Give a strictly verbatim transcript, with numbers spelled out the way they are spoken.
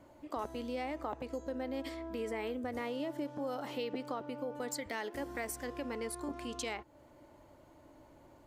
Copy लिया है, copy के ऊपर मैंने डिज़ाइन बनाई है, फिर हेवी कॉपी को ऊपर से डालकर प्रेस करके मैंने उसको खींचा है।